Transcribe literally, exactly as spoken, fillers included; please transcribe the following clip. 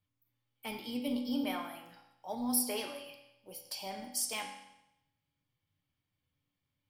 and even emailing almost daily with Tim Stamper.